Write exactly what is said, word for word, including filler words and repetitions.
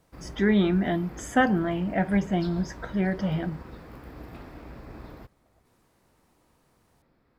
dream, and suddenly everything was clear to him.